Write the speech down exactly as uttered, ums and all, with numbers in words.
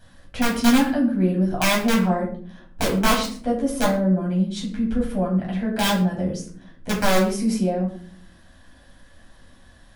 Troutina agreed with all her heart, but wished that the ceremony should be performed at her godmother's, the Grey Souceaux.